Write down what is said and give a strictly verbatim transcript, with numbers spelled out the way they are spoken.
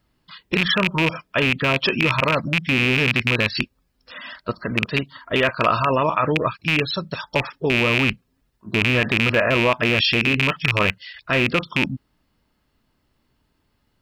in shan ruux ay gaajo iyo haraad ugu geeriyoodeen degmadaasi. dadka dhintay ayaa kala ahaa laba caruur ah iyo saddex qof oo waaweyn. gudoomiyaha degmada Ceelwaaq ayaa sheegay in markii hore ay dadku